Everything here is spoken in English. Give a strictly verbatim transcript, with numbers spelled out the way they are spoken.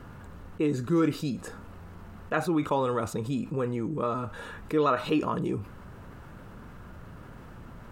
is good heat. That's what we call it in wrestling, heat, when you uh, get a lot of hate on you.